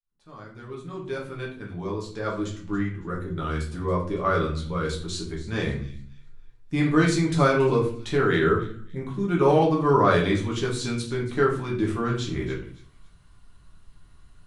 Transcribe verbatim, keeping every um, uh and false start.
Time, there was no definite and well-established breed recognized throughout the islands by a specific name. The embracing title of terrier included all the varieties which have since been carefully differentiated.